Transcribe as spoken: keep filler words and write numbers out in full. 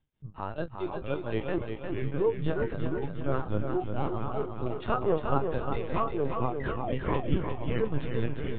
भारत के पर्यटन लोग जाकर पूछा करते हैं